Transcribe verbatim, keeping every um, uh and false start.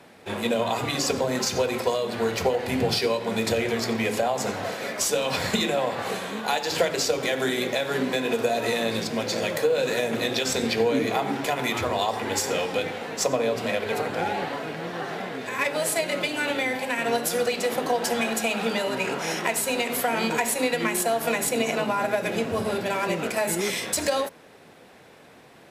You know, I'm used to playing sweaty clubs where twelve people show up when they tell you there's going to be a thousand. So, you know, I just tried to soak every every minute of that in as much as I could and, and just enjoy. I'm kind of the eternal optimist, though, but somebody else may have a different opinion. I will say that being on American Idol, it's really difficult to maintain humility. I've seen it from, I've seen it in myself, and I've seen it in a lot of other people who have been on it, because to go